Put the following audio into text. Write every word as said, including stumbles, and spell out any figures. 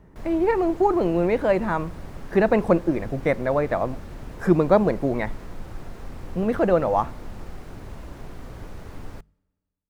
ไอ้เหี้ยมึงพูดเหมือนมึงไม่เคยทำคือถ้าเป็นคนอื่นนะกูเก็ตนะเว้ยแต่ว่าคือมึงก็เหมือนกูไงมึงไม่เคยโดนเหรอวะ